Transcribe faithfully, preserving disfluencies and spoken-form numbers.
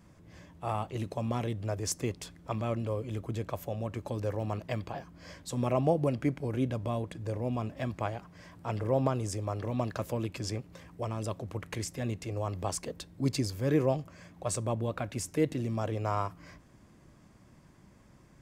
Uh, ilikuwa married na the state ambayo ndo ilikuja ka form what we call the Roman Empire. So mara mob when people read about the Roman Empire and Romanism and Roman Catholicism, wanaanza kuput Christianity in one basket, which is very wrong, kwa sababu wakati state ilimari na